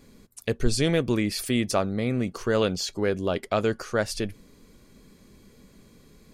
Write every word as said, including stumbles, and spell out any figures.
It presumably feeds on mainly krill and squid like other crested